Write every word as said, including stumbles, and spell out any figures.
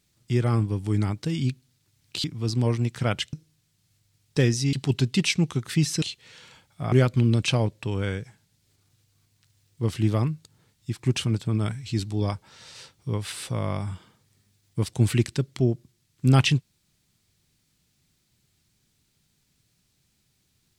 Иран във войната и възможни крачки. Тези хипотетично какви са? Вероятно началото е в Ливан и включването на Хизбула в, а, в конфликта по начин.